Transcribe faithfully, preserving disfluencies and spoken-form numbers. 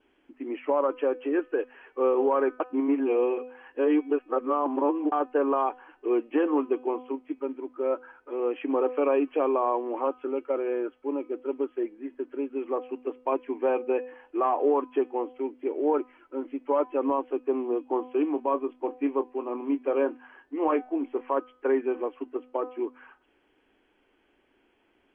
Timișoara, ceea ce este uh, oarecum simil. Uh, iubesc, dar n-am rământ la uh, genul de construcții, pentru că, uh, și mă refer aici la un H S L care spune că trebuie să existe treizeci la sută spațiu verde la orice construcție, ori în situația noastră când construim o bază sportivă pe un anumit teren, nu ai cum să faci treizeci la sută spațiu